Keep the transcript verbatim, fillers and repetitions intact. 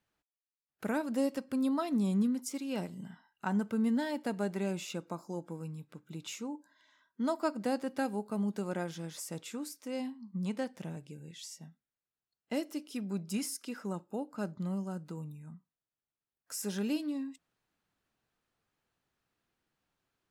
Правда, это понимание нематериально, а напоминает ободряющее похлопывание по плечу, но когда до того кому-то выражаешь сочувствие, не дотрагиваешься. Этакий буддистский хлопок одной ладонью. К сожалению,